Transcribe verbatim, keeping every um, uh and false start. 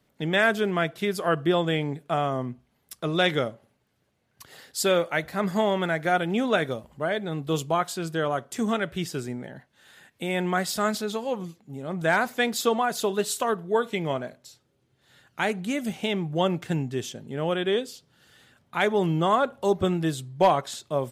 Imagine my kids are building um, a Lego. So I come home and I got a new Lego, right? And those boxes, there are like two hundred pieces in there. And my son says, oh, you know, Dad, thanks so much. So let's start working on it. I give him one condition. You know what it is? I will not open this box of